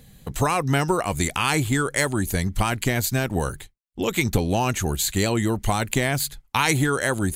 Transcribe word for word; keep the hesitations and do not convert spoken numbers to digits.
a proud member of the I Hear Everything Podcast Network. Looking to launch or scale your podcast? I Hear Everything